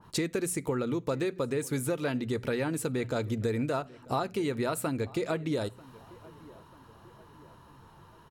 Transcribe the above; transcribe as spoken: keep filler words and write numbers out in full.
ಚೇತರಿಸಿಕೊಳ್ಳಲು ಪದೇ ಪದೇ ಸ್ವಿಟ್ಜರ್ಲ್ಯಾಂಡಿಗೆ ಪ್ರಯಾಣಿಸಬೇಕಾಗಿದ್ದರಿಂದ ಆಕೆಯ ವ್ಯಾಸಂಗಕ್ಕೆ ಅಡ್ಡಿಯಾಯಿತು.